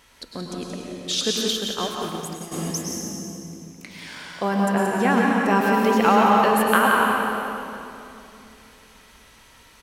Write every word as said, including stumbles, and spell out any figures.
und die Schritt für Schritt aufgelöst werden müssen. Und äh, ja, da finde ich auch, ist ab